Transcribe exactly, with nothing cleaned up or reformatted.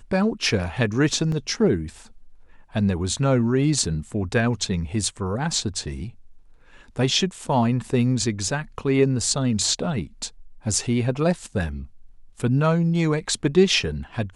Belcher had written the truth, and there was no reason for doubting his veracity. They should find things exactly in the same state as he had left them, for no new expedition had